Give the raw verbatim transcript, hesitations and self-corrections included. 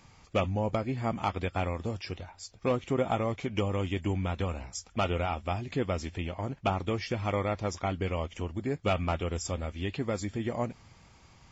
و مابقی هم عقد قرارداد شده است. راکتور اراک دارای دو مدار است. مدار اول که وظیفه آن برداشت حرارت از قلب راکتور بوده و مدار ثانویه که وظیفه آن